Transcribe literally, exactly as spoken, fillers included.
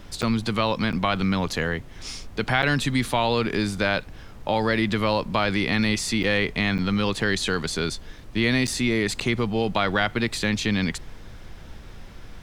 systems development by the military. The pattern to be followed is that already developed by the N A C A and the military services. The N A C A is capable by rapid extension and ex-